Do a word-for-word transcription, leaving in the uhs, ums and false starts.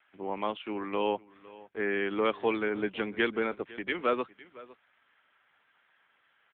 והוא אמר שהוא לא, לא יכול לג'נגל בין התפקידים, ואז